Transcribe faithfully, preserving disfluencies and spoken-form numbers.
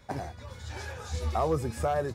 I was excited